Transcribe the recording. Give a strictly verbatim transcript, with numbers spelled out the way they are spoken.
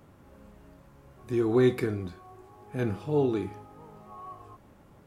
the awakened and holy.